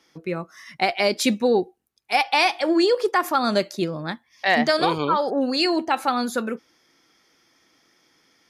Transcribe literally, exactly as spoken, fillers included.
o pior. É, é tipo... É, é o Will que tá falando aquilo, né? É. Então não uhum. só o Will tá falando sobre o